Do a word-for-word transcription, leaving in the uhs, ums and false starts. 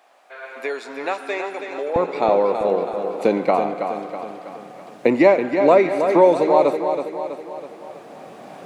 There's nothing more powerful than God. And yet, life throws a lot of